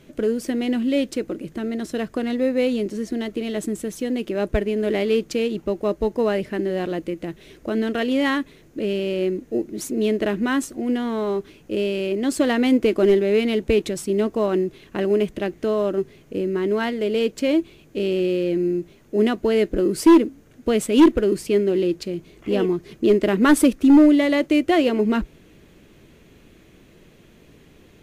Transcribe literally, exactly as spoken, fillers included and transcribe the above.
produce menos leche porque está menos horas con el bebé y entonces una tiene la sensación de que va perdiendo la leche y poco a poco va dejando de dar la teta. Cuando en realidad, eh, mientras más uno, eh, no solamente con el bebé en el pecho, sino con algún extractor eh, manual de leche, eh, uno puede producir puede seguir produciendo leche, digamos. Sí. Mientras más se estimula la teta, digamos, más